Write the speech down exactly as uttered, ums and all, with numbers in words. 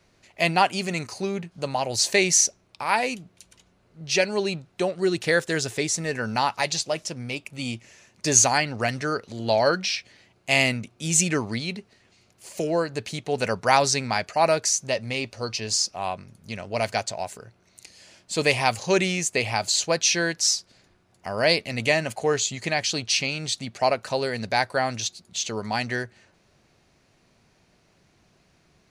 and not even include the model's face. I generally don't really care if there's a face in it or not. I just like to make the design render large and easy to read for the people that are browsing my products that may purchase, um, you know, what I've got to offer. So they have hoodies, they have sweatshirts. All right. And again, of course, you can actually change the product color in the background. Just, just a reminder.